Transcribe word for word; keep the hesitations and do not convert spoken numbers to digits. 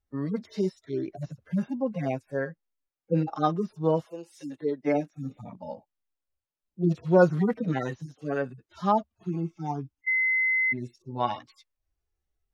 rich history as a principal dancer in the August Wilson Center Dance Ensemble, which was recognized as one of the top twenty-five to watch.